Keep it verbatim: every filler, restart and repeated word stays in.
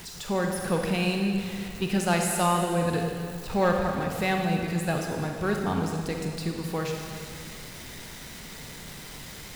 towards cocaine because I saw the way that it tore apart my family, because that was what my birth mom was addicted to before she,